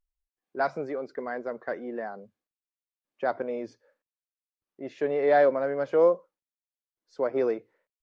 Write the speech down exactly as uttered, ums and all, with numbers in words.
Lassen Sie uns gemeinsam K I lernen. Japanese. 一緒に エーアイ を学びましょう。Swahili.